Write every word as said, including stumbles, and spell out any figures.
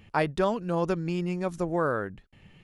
I don't know the meaning of the word.